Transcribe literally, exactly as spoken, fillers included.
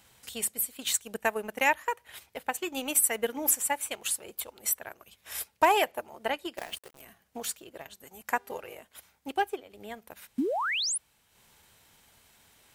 специфический бытовой матриархат в последние месяцы обернулся совсем уж своей темной стороной. Поэтому, дорогие граждане, мужские граждане, которые не платили алиментов,